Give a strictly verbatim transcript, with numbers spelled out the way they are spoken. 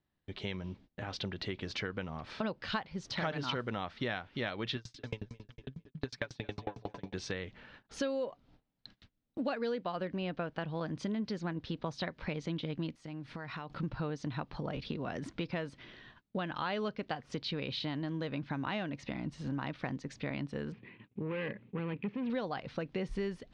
who came and asked him to take his turban off. Oh no, cut his turban off. Cut his off. turban off, yeah, yeah, which is, I mean, a disgusting and horrible thing to say. So what really bothered me about that whole incident is when people start praising Jagmeet Singh for how composed and how polite he was. Because when I look at that situation and living from my own experiences and my friends' experiences, we're, we're like, this is real life. Like, this is